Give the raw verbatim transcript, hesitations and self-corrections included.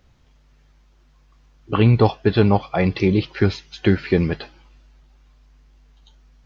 Bring doch bitte noch ein Teelicht fürs Stövchen mit.